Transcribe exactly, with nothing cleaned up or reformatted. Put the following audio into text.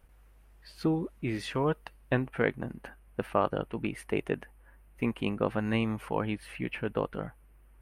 Sue is short and pregnant, the father-to-be stated, thinking of a name for his future daughter.